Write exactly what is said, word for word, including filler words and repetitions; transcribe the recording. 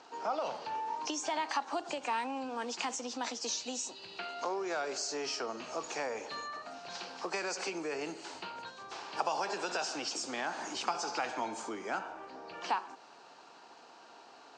Hallo. Die ist leider kaputt gegangen und ich kann sie nicht mal richtig schließen. Oh ja, ich sehe schon. Okay. Okay, das kriegen wir hin. Aber heute wird das nichts mehr. Ich mache das gleich morgen früh, ja? Klar.